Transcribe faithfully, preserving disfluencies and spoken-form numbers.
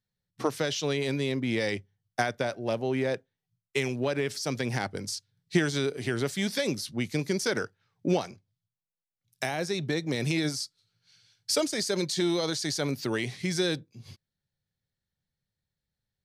professionally in the N B A at that level yet. And what if something happens? Here's a, here's a few things we can consider. One, as a big man, he is, some say seven two, others say seven three. He's a,